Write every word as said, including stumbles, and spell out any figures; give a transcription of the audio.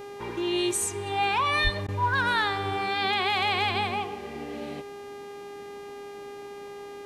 的鲜花。